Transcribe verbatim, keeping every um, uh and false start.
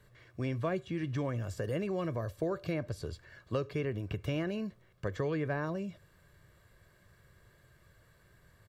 We invite you to join us at any one of our four campuses located in Kittanning, Petrolia Valley,